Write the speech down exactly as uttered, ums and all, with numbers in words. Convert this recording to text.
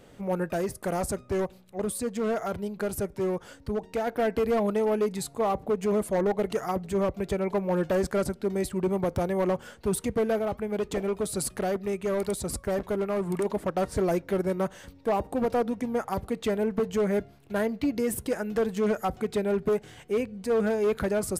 Monetise करा सकते हो और उससे जो है अर्निंग कर सकते हो। तो वो क्या क्राइटेरिया होने वाले जिसको आपको जो है फॉलो करके आप जो है अपने चैनल को मोनेटाइज करा सकते हो, मैं इस वीडियो में बताने वाला हूँ। तो उसके पहले अगर आपने मेरे चैनल को सब्सक्राइब नहीं किया हो तो सब्सक्राइब कर लेना और वीडियो को फटाक से लाइक कर देना। तो आपको बता दूं कि मैं आपके चैनल पे जो है नाइन्टी डेज़ के अंदर जो है आपके चैनल पे एक जो है एक हज़ार